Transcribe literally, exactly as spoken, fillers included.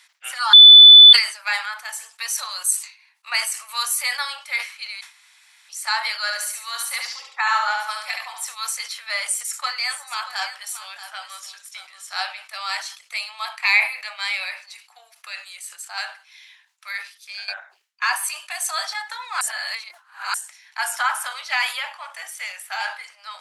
sei lá, beleza, vai matar cinco pessoas, mas você não interferiu, sabe? Agora, se você puxar a alavanca, é como se você estivesse escolhendo matar a pessoa que tá no outro trilho, sabe? Então, acho que tem uma carga maior de culpa nisso, sabe? Porque as cinco pessoas já estão lá, a, a situação já ia acontecer, sabe? Não,